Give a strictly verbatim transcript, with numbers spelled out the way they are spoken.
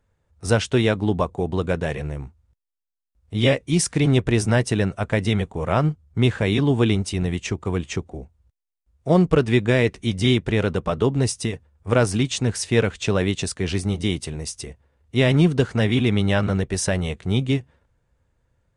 за что я глубоко благодарен им. Я искренне признателен академику РАН Михаилу Валентиновичу Ковальчуку. Он продвигает идеи природоподобности в различных сферах человеческой жизнедеятельности, и они вдохновили меня на написание книги